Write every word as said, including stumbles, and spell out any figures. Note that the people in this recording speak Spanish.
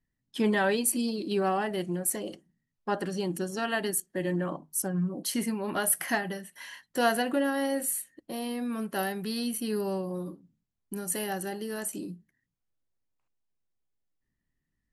Que una bici iba a valer, no sé, cuatrocientos dólares, pero no, son muchísimo más caras. ¿Tú has alguna vez eh, montado en bici o, no sé, has salido así?